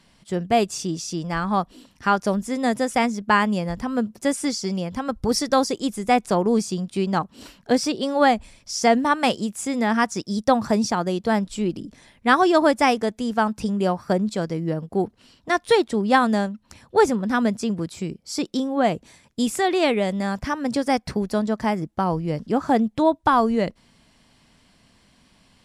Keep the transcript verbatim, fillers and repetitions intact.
准备起行，然后好，总之呢，这三十八年呢，他们这四十年，他们不是都是一直在走路行军哦，而是因为神他每一次呢，他只移动很小的一段距离，然后又会在一个地方停留很久的缘故。那最主要呢，为什么他们进不去？是因为以色列人呢，他们就在途中就开始抱怨，有很多抱怨。